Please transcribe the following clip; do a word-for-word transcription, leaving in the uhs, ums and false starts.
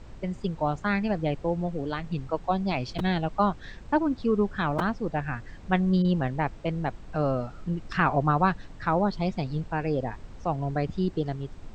เป็นสิ่งก่อสร้างที่แบบใหญ่โตโมโหลานหินก็ก้อนใหญ่ใช่ไหมแล้วก็ถ้าคุณคิวดูข่าวล่าสุดอะค่ะมันมีเหมือนแบบเป็นแบบเออข่าวออกมาว่าเขาอะใช้แสงอินฟราเรดอะส่องลงไปที่พีระมิด